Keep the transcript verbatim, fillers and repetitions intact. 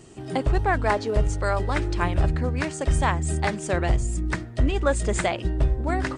Equip our graduates for a lifetime of career success and service. Needless to say, we're